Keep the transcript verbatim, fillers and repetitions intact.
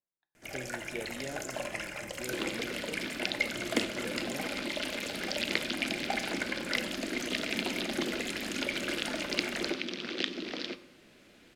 Se iniciaría en el municipio de